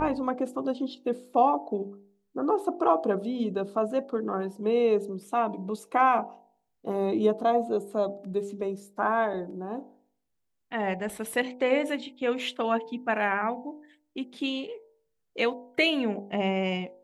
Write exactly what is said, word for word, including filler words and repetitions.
mais uma questão da gente ter foco na nossa própria vida, fazer por nós mesmos, sabe? Buscar, eh, ir atrás dessa desse bem-estar, né. É, dessa certeza de que eu estou aqui para algo e que eu tenho, eh